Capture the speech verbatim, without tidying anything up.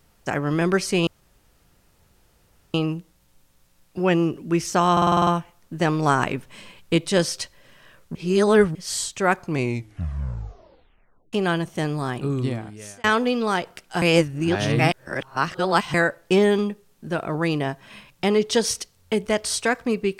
I remember seeing when we saw them live, it just Healer struck me on a thin line. Ooh, yeah. yeah. Sounding like a in the arena. And it just, it, that struck me because